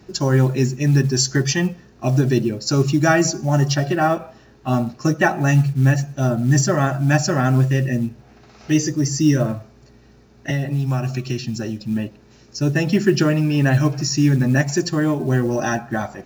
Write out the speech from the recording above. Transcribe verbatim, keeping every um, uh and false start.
tutorial is in the description of the video. So if you guys want to check it out, um, click that link, mess, uh, mess, around, mess around with it, and basically see uh, any modifications that you can make. So thank you for joining me, and I hope to see you in the next tutorial where we'll add graphics.